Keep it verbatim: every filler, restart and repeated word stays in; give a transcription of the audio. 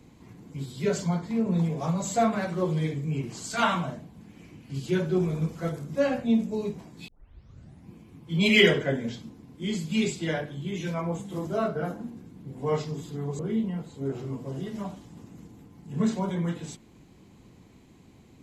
И я смотрел на него, оно самое огромное в мире, самое. И я думаю, ну когда-нибудь... И не верил, конечно. И здесь я езжу на мост Труда, да, ввожу своего сына, свою жену Полину, и мы смотрим эти...